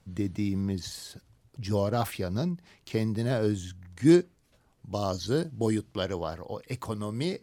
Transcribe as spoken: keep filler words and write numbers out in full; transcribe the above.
dediğimiz coğrafyanın kendine özgü bazı boyutları var. O ekonomi